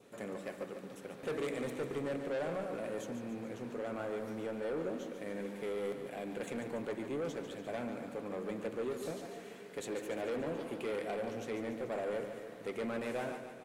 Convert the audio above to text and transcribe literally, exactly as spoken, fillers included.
Tecnologías cuatro punto cero. En este primer programa, es un, es un programa de un millón de euros en el que en régimen competitivo se presentarán en torno a unos veinte proyectos que seleccionaremos y que haremos un seguimiento para ver de qué manera